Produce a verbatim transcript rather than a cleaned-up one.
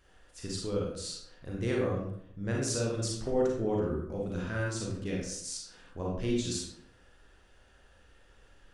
his words, and thereon men servants poured water over the hands of the guests, while pages